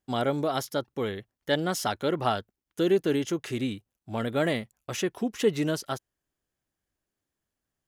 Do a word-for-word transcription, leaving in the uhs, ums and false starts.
समारंभ आसतात पळय, तेन्ना साकर भात, तरेतरेच्यो खिरी, मणगणें, अशे खुबशे जिनस आस